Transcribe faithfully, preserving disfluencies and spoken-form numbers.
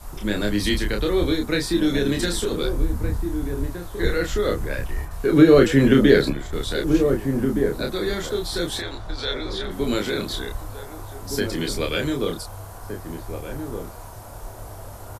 О визите которого вы просили уведомить особо. Хорошо, Гарри. Вы очень любезны, что сообщили. Вы очень любезны. А то я что-то совсем зарылся в бумаженце. С этими словами, лорд. С этими словами, лорд.